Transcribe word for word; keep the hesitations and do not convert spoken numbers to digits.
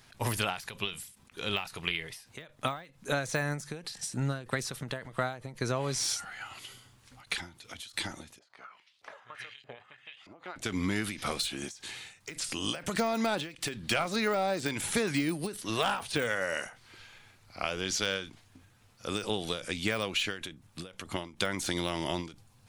over the last couple of uh, last couple of years. Yep. All right. Uh, sounds good. Some uh, great stuff from Derek McGrath, I think, as always. Carry on. I can't. I just can't let this go. I'm not going to movie poster this. It's leprechaun magic to dazzle your eyes and fill you with laughter. Uh, there's a a little uh, a yellow shirted leprechaun dancing along on the